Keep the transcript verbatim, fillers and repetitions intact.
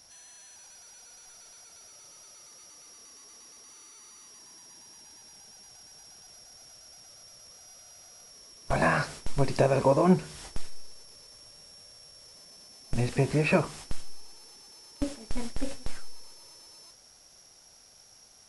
Hola, bolita de algodón. ¿Es precioso?